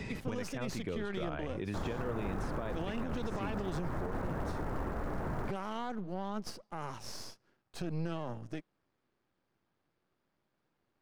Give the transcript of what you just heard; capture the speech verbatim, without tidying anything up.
when a county goes dry, it is generally in spite of the language of the Bible is important. God wants us to know that